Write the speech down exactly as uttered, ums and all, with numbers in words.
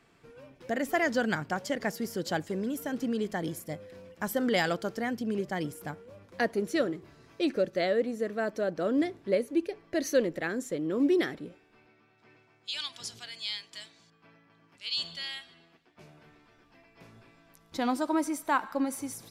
Per restare aggiornata, cerca sui social femministe antimilitariste. Assemblea Lotto tre antimilitarista. Attenzione! Il corteo è riservato a donne, lesbiche, persone trans e non binarie. Io non posso fare niente. Venite! Cioè non so come si sta, come si